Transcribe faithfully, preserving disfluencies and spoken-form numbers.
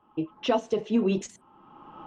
just a few weeks